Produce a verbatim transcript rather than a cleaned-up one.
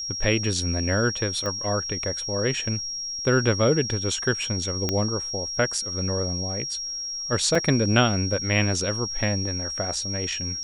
The pages in the narratives of Arctic exploration that are devoted to descriptions of the wonderful effects of the northern lights are second to none that man has ever penned in their fascination